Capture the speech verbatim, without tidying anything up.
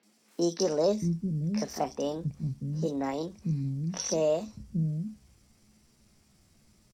i gilydd, cyffredin, hunain, lle,